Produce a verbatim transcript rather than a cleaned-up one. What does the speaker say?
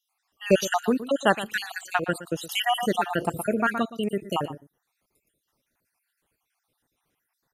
Los adultos habitan las aguas costeras de la plataforma continental.